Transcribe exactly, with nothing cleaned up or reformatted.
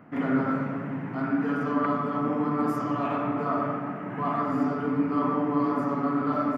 أنجز وعده ونصر عبده وعز جنده وهزم